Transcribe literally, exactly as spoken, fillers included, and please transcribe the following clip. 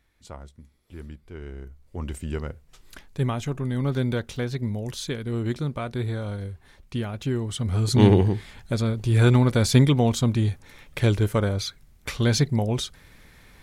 seksten bliver mit øh, runde fire-valg. Det er meget sjovt, du nævner den der Classic Malt-serie. Det var i virkeligheden bare det her uh, Diageo, som havde sådan... Mm-hmm. Altså, de havde nogle af deres single malts, som de kaldte for deres Classic Malts.